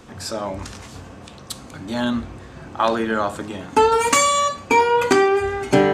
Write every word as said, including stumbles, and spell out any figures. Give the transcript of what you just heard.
Like so. Again, I'll lead it off again.